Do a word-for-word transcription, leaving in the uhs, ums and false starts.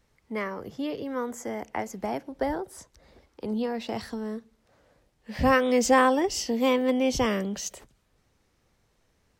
Nou, hier iemand uh, uit de Bijbel belt. En hier zeggen we: gang is alles, remmen is angst.